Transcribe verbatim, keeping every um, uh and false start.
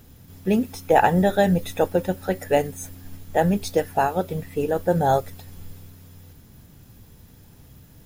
blinkt der andere mit doppelter Frequenz, damit der Fahrer den Fehler bemerkt.